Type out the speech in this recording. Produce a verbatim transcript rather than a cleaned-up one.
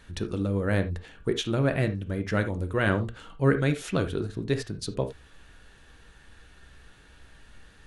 at the lower end, which lower end may drag on the ground or it may float a little distance above.